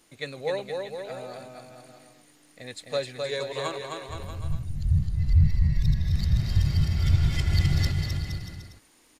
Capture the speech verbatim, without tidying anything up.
in the world, uh, and it's a pleasure to be able to hunt them.